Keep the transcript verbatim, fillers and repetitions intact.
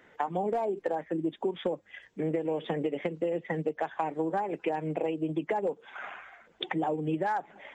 Zamora, y tras el discurso de los dirigentes de Caja Rural que han reivindicado la unidad